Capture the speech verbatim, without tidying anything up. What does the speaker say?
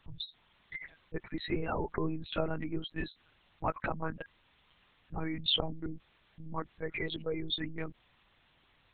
Let me see how to install and use this mod command. Now install the mod package by using a